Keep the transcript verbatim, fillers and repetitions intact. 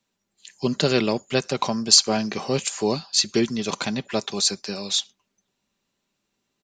Untere Laubblätter kommen bisweilen gehäuft vor, sie bilden jedoch keine Blattrosette aus.